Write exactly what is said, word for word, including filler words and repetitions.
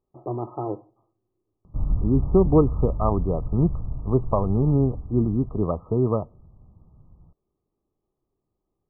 помахал. Еще больше аудиокниг в исполнении Ильи Кривошеева